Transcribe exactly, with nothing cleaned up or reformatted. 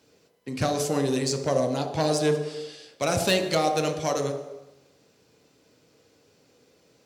in California that he's a part of. I'm not positive, but I thank God that I'm part of